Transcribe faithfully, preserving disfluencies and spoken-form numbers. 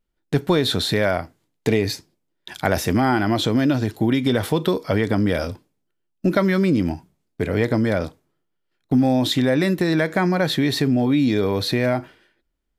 Después, o sea, tres, a la semana más o menos, descubrí que la foto había cambiado. Un cambio mínimo, pero había cambiado. Como si la lente de la cámara se hubiese movido, o sea,